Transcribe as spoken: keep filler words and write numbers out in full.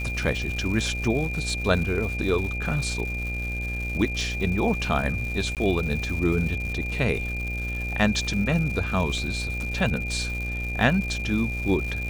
the treasure to restore the splendor of the old castle, which in your time is fallen into ruin and decay, and to mend the houses of the tenants, and to do good